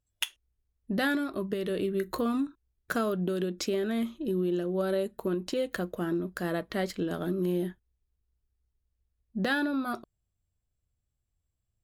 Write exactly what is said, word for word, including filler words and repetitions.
Dano obedo i wi kom ka ododo tyene i wi lawote kun tye ka kwano karatac lok angea. Dano ma